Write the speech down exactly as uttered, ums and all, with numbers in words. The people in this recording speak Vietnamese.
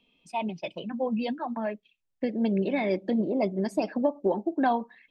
xem mình sẽ thấy nó vô duyên không ơi. Tôi mình nghĩ là tôi nghĩ là nó sẽ không có cuốn hút đâu.